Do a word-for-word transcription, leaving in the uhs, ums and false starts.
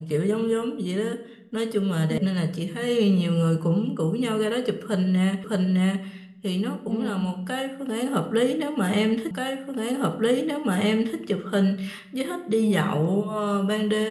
kiểu giống giống vậy đó. Nói chung là đẹp nên là chị thấy nhiều người cũng rủ nhau ra đó chụp hình nè, chụp hình nè, thì nó cũng là một cái phương án hợp lý nếu mà em thích cái phương án hợp lý nếu mà em thích chụp hình với thích đi dạo ờ, ban đêm.